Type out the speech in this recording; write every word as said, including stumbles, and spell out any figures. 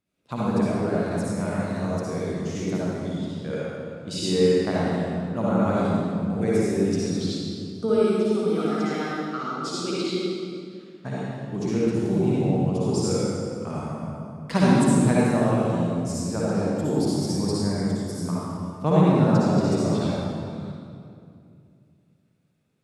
他们的角度来看，怎么样来看到这个永续这样的议题的一些概念，让我们欢迎我们未知的历史主席。各位听众朋友，大家好，我是未知。哎，我觉得土木联盟作者啊，看名字大概知道你实际上在做什么事或什么样的组织嘛，方便跟大家介绍一下。